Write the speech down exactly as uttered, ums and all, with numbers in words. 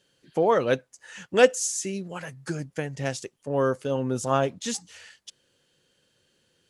Four. Let's let's see what a good Fantastic Four film is like. Just